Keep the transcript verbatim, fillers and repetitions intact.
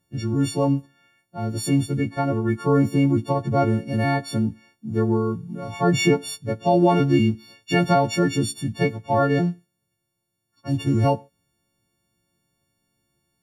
Jerusalem. Uh, this seems to be kind of a recurring theme we've talked about in, in Acts, and there were uh, hardships that Paul wanted the Gentile churches to take a part in and to help